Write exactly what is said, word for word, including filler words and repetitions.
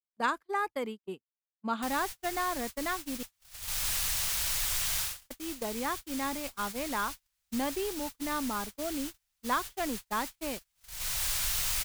દાખલા તરીકે, મહારાષ્ટ્રના રત્નાગિરી દરિયાકિનારે આવેલા નદીમુખના માર્ગોની લાક્ષણિકતા છે.